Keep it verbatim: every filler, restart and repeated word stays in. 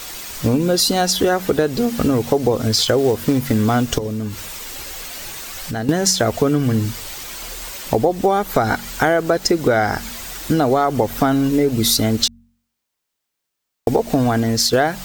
Mmasuasuafo dada no rekɔbɔ nsra wɔ finfin manto no mu. Na ne nsrakɔ no mu ni. Ɔbɔbɔ afa arabategua na wabɔ fan na ebusua nkyɛn. Ɔbɔkɔ wan nsra